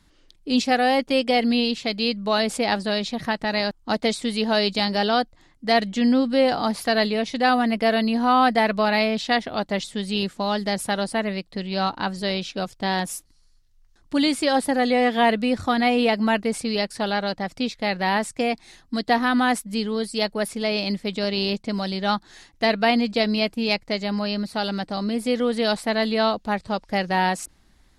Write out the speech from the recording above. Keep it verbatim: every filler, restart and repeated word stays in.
این شرایط گرمی شدید باعث افزایش خطر آتش سوزی های جنگلات در جنوب استرالیا شده و نگرانی ها درباره شش آتش سوزی فعال در سراسر ویکتوریا افزایش یافته است. پلیس استرالیای غربی خانه یک مرد سی و یک ساله را تفتیش کرده است که متهم است دیروز یک وسیله انفجاری احتمالی را در بین جمعیت یک تجمع مسالمت آمیز روز استرالیا پرتاب کرده است.